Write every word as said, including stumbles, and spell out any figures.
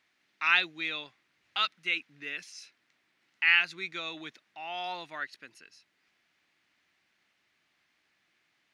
I will update this as we go with all of our expenses.